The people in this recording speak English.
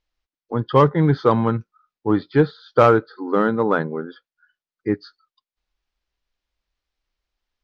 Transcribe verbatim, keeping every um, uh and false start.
When talking to someone who has just started to learn the language, it's